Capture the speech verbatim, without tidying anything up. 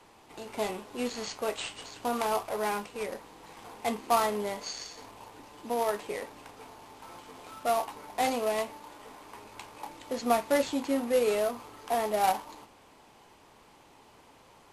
you can use the switch to swim out around here and find this board here. Well, anyway, this is my first YouTube video, and uh,